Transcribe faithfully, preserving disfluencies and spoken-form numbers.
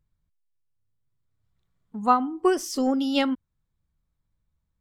வம்பு சூனியம்.